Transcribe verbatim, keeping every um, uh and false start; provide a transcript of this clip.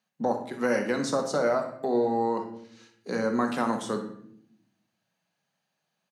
bakvägen så att säga. Och eh, man kan också